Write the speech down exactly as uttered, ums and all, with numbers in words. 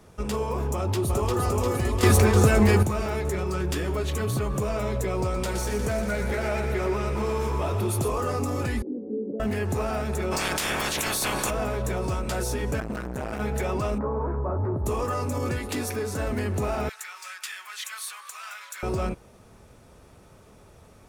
По ту сторону реки слезами плакала, девочка все плакала, на себя накаркала. По ту сторону реки слезами плакала, девочка все плакала, на себя накаркала. По ту сторону реки слезами плакала, девочка все плакала.